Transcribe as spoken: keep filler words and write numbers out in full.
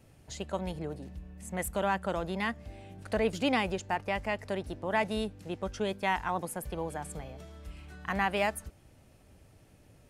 šikovných ľudí. Sme skoro ako rodina, v ktorej vždy nájdeš parťáka, ktorý ti poradí, vypočuje ťa alebo sa s tebou zasmeje. A naviac,